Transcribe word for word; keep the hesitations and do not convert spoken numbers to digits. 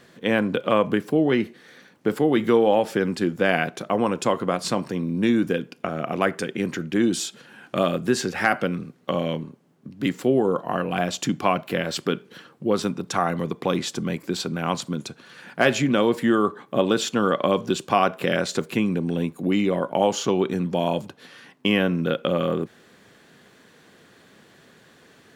And uh, before we before we go off into that, I want to talk about something new that uh, I'd like to introduce. Uh, this had happened um, before our last two podcasts, but wasn't the time or the place to make this announcement. As you know, if you're a listener of this podcast of Kingdom Link, we are also involved in uh,